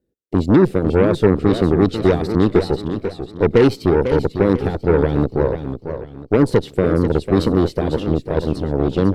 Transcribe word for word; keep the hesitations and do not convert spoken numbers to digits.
These new firms are also increasing the reach of the Austin ecosystem. They're based here, they're deploying capital around the globe. One such firm that has recently established a new presence in our region